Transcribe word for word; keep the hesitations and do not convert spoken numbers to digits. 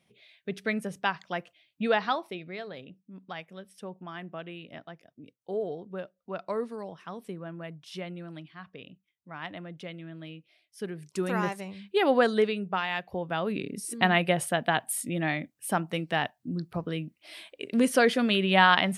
which brings us back, like, you are healthy, really. Like, let's talk mind, body, like all. We're, we're overall healthy when we're genuinely happy, right? And we're genuinely sort of doing thriving. This. Yeah, well, we're living by our core values. Mm. And I guess that that's, you know, something that we probably, with social media and